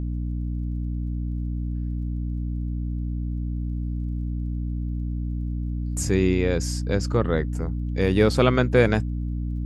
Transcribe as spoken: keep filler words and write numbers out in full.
Sí, es, es correcto. Eh, yo solamente en,